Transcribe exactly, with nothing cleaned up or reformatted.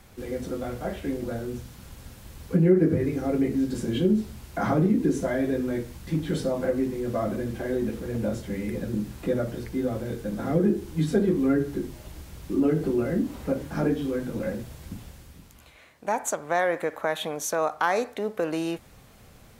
Against the manufacturing lens, when you're debating how to make these decisions, how do you decide and like teach yourself everything about an entirely different industry and get up to speed on it? And how did you said you've learned to learn to learn, but how did you learn to learn? That's a very good question. So I do believe